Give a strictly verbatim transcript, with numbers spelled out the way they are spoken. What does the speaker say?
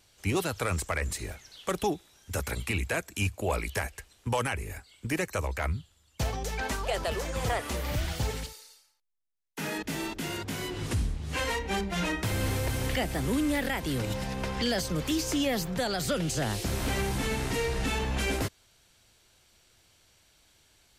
Tió de transparència. Per tu, de tranquil·litat i qualitat. Bonària. Directe del camp. Catalunya Ràdio. Catalunya Ràdio. Les notícies de les onze.